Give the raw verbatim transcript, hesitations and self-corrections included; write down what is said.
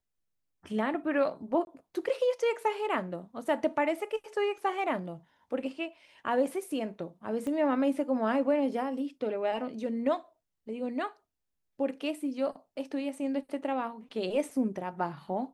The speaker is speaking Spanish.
Claro, pero vos, ¿tú crees que yo estoy exagerando? O sea, ¿te parece que estoy exagerando? Porque es que a veces siento, a veces mi mamá me dice como, ay, bueno, ya, listo, le voy a dar un... Yo no, le digo no, porque si yo estoy haciendo este trabajo, que es un trabajo,